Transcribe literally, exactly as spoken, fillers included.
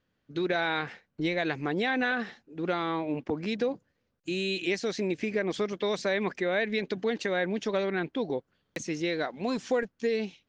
Dura, llega a las mañanas, dura un poquito, y eso significa, nosotros todos sabemos que va a haber viento puelche, va a haber mucho calor en Antuco. Se llega muy fuerte,